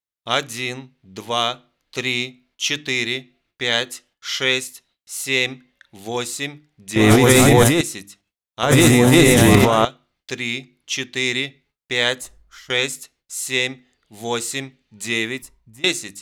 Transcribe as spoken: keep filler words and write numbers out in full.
один, два, три, четыре, пять, шесть, семь, восемь, девять, десять. один, два, три, четыре, пять, шесть, семь, восемь, девять, десять.